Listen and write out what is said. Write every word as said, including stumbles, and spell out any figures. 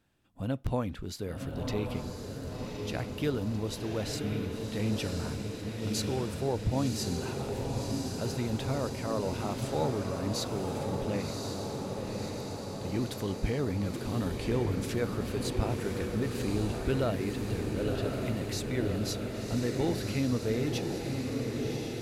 when a point was there for the taking. Jack Gillen was the Westmeath danger man and scored four points in the half, as the entire Carlow half-forward line scored from play. The youthful pairing of Conor Keogh and Fiachra Fitzpatrick at midfield belied their relative inexperience, and they both came of age